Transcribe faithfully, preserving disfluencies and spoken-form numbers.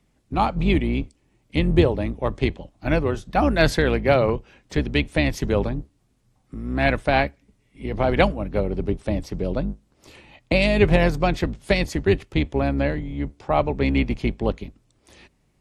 not beauty in building or people. In other words, don't necessarily go to the big fancy building. Matter of fact, you probably don't want to go to the big fancy building. And if it has a bunch of fancy rich people in there, you probably need to keep looking.